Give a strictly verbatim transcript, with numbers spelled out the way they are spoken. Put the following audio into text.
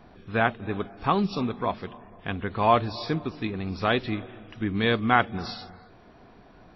that they would pounce on the Prophet and regard his sympathy and anxiety to be mere madness.